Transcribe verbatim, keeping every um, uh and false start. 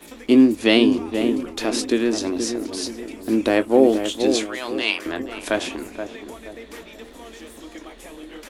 In vain he protested his innocence and divulged his real name and profession.